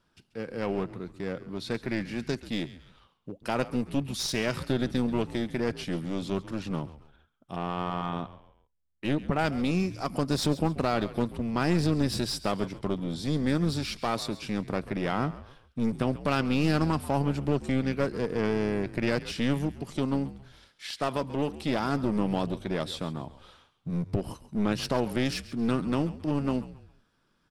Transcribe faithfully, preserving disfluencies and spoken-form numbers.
é, é outra, que é, você acredita que o cara com tudo certo, ele tem um bloqueio criativo, e os outros não. Ah, para mim, aconteceu o contrário. Quanto mais eu necessitava de produzir, menos espaço eu tinha para criar. Então, para mim, era uma forma de bloqueio é, é, criativo, porque eu não estava bloqueado o meu modo criacional. Por, mas talvez, não, não por não